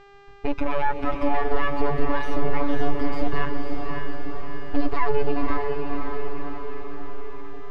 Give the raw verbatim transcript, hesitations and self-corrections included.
e crea perché all'angelo diversi livelli di intensità. L'Italia diventa